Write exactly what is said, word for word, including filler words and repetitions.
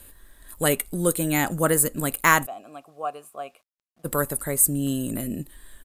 like looking at what is it like Advent and like what is like the birth of Christ mean and